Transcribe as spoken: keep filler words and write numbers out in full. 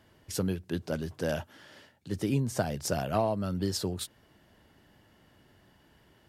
liksom utbyta lite, lite insights här. Ja, men vi såg